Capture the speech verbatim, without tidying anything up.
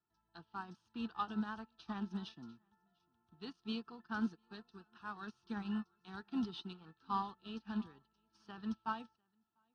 A five-speed automatic transmission. This vehicle comes equipped with power steering, air conditioning, and call eight hundred, seven five